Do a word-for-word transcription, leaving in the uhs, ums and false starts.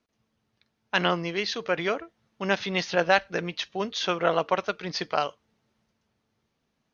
En el nivell superior, una finestra d'arc de mig punt sobre la porta principal.